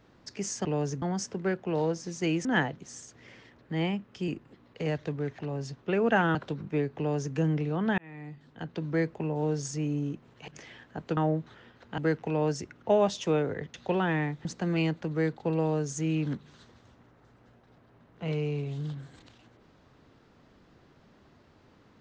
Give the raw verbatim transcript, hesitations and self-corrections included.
que são não as tuberculoses externares, né? Que é a tuberculose pleural, a tuberculose ganglionar, a tuberculose, a tuberculose osteoarticular, temos também a tuberculose é,